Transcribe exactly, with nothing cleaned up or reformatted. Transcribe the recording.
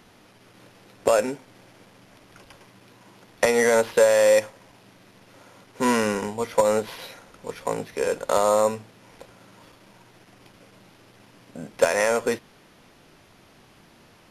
button, and you're gonna say, hmm, which one's which one's good? Um, dynamically